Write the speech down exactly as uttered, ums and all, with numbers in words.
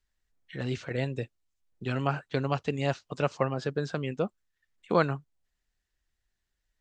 era diferente. Yo nomás, yo nomás tenía otra forma ese pensamiento. Y bueno,